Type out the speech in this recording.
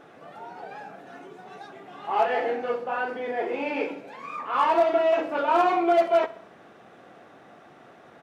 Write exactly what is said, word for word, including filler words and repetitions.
अरे हिंदुस्तान भी नहीं, आलम इस्लाम में तो